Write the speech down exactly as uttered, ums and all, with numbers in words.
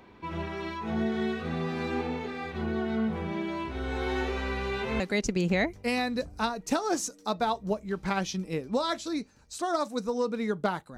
Great to be here. And uh, tell us about what your passion is. Well, actually, start off with a little bit of your background.